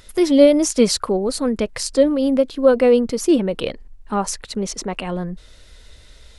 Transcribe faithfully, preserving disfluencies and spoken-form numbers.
"This learner's discourse on Dexter mean that you are going to see him again?" asked Missus McAllen.